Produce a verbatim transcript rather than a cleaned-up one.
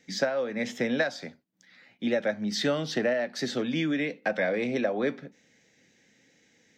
en este enlace y la transmisión será de acceso libre a través de la web